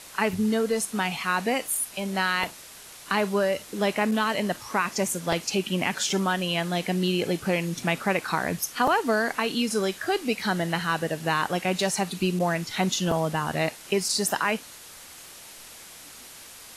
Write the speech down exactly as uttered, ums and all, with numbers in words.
I've noticed my habits in that I would, like, I'm not in the practice of, like, taking extra money and, like, immediately putting it into my credit cards. However, I easily could become in the habit of that. Like, I just have to be more intentional about it. It's just that I